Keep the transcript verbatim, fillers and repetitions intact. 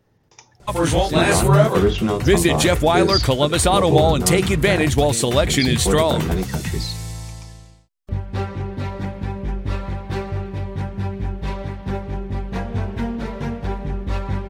Offers won't last forever. Visit Jeff Weiler Columbus Auto Mall and take advantage while selection is strong. Many countries.